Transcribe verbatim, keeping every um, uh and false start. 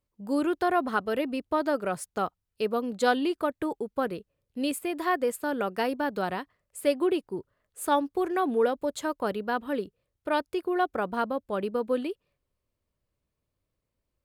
ଗୁରୁତର ଭାବରେ ବିପଦଗ୍ରସ୍ତ ଏବଂ ଜଲ୍ଲିକଟ୍ଟୁ ଉପରେ ନିଷେଧାଦେଶ ଲଗାଇବା ଦ୍ୱାରା ସେଗୁଡ଼ିକୁ ସମ୍ପୂର୍ଣ୍ଣ ମୂଳପୋଛ କରିବା ଭଳି ପ୍ରତିକୂଳ ପ୍ରଭାବ ପଡ଼ିବ ବୋଲି